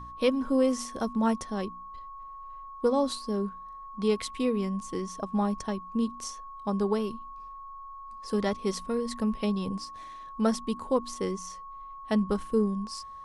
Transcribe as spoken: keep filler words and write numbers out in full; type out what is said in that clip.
Him who is of my type will also the experiences of my type meets on the way, so that his first companions must be corpses and buffoons.